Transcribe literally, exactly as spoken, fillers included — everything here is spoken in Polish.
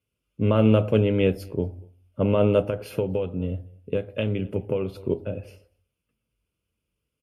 Manna po niemiecku, a manna tak swobodnie, jak Emil po polsku S.